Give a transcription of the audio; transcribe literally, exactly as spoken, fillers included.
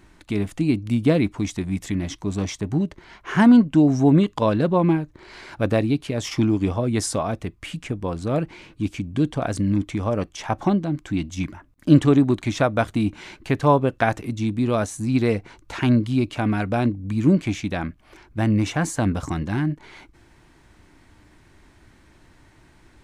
گرفته دیگری پشت ویترینش گذاشته بود، همین دومی غالب آمد و در یکی از شلوغی‌های ساعت پیک بازار یکی دو تا از نوتی‌ها را چپاندم توی جیبم. اینطوری بود که شب وقتی کتاب قطع جیبی را از زیر تنگی کمربند بیرون کشیدم و نشستم به خواندن،